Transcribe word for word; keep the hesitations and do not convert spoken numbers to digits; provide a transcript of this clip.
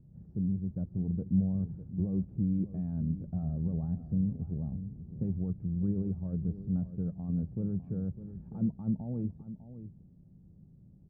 the music that's a little bit more low-key and uh, relaxing as well. They've worked really hard this semester on this literature. I'm, I'm always... I'm always